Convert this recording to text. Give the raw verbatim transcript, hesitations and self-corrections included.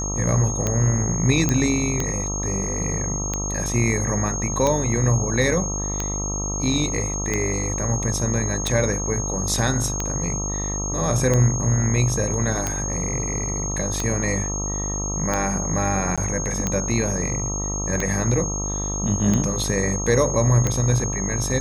Eh, vamos con un medley, este, así romanticón y unos boleros. Y este, estamos pensando enganchar después con Sans también, ¿no? Hacer un, un mix de algunas eh, canciones más, más representativas de, de Alejandro. Uh-huh. Entonces, pero vamos empezando ese primer set.